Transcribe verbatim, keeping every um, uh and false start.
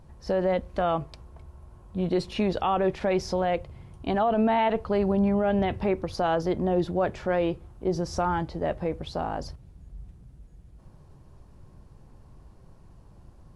so that uh, you just choose auto tray select, and automatically when you run that paper size it knows what tray is assigned to that paper size.